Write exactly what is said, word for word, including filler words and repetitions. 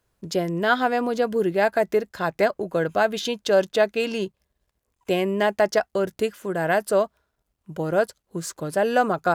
जेन्ना हांवें म्हज्या भुरग्याखातीर खातें उगडपाविशीं चर्चा केली तेन्ना ताच्या अर्थीक फुडाराचो बरोच हुसको जाल्लो म्हाका.